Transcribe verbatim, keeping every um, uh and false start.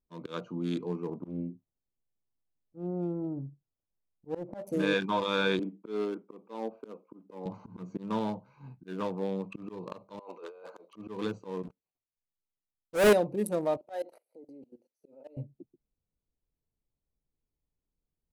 en gratuit aujourd'hui. Mmh. Ouais, ça c'est Mais genre, heu, il peut il peut pas en faire tout le temps, sinon les gens vont toujours attendre, heu, toujours les soldes. ouais, en plus, on va pas être crédible, c'est vrai.